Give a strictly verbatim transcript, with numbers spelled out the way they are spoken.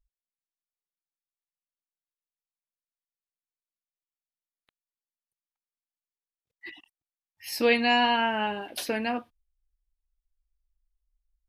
Suena, suena